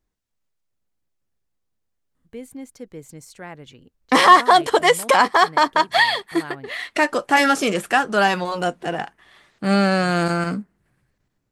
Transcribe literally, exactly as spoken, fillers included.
business-to-business strategy to 本 provide 当 a ですか multi-tenant gateway, allowing 過去タイムマシーンですかドラえもんだったら。うーん。